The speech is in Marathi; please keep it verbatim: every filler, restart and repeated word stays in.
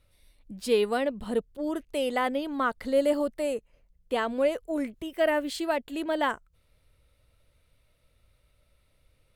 जेवण भरपूर तेलाने माखलेले होते, त्यामुळे उलटी करावीशी वाटली मला.